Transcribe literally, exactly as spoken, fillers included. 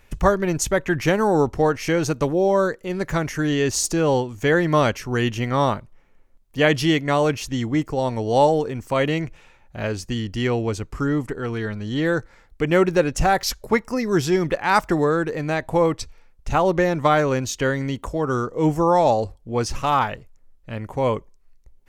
Department Inspector General report shows that the war in the country is still very much raging on. The I G acknowledged the week-long lull in fighting as the deal was approved earlier in the year, but noted that attacks quickly resumed afterward and that, quote, Taliban violence during the quarter overall was high, end quote.